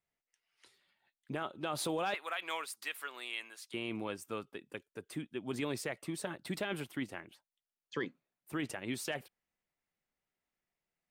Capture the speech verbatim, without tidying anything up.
No, no. So what I what I noticed differently in this game was the the, the, the two. Was he only sacked two two times or three times? Three, three times. He was sacked.